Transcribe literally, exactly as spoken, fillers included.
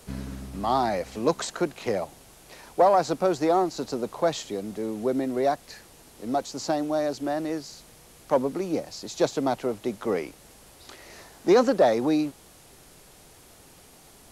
My, if looks could kill. Well, I suppose the answer to the question, do women react in much the same way as men, is probably yes. It's just a matter of degree. The other day we